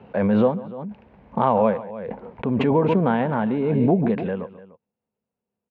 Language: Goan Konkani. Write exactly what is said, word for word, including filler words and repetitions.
ॲमेझॉन? हा होय, तुमचे कडसून हांवें हालीं एक बूक घेतलेलो.